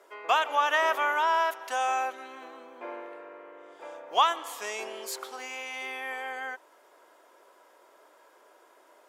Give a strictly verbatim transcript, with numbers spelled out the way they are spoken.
But whatever I've done, one thing's clear.